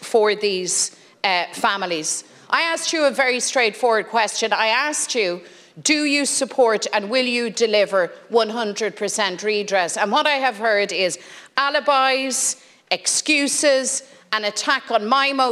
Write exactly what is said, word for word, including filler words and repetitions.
for these uh, families. I asked you a very straightforward question. I asked you, do you support and will you deliver one hundred percent redress? And what I have heard is alibis, excuses, an attack on my motion.